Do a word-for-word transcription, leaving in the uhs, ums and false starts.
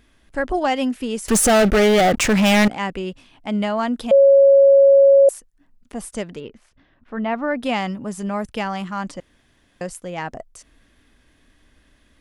Purple Wedding Feast was celebrated at Treherne Abbey, and no one can festivities, for never again was the North Gallery haunted by the ghostly abbot.